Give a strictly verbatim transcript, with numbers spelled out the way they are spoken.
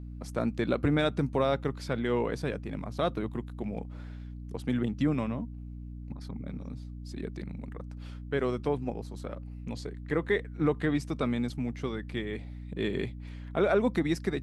bastante. La primera temporada creo que salió, esa ya tiene más rato, yo creo que como dos mil veintiuno, ¿no? Más o menos, sí, ya tiene un buen rato. Pero de todos modos, o sea, no sé, creo que lo que he visto también es mucho de que... Eh, algo que vi es que de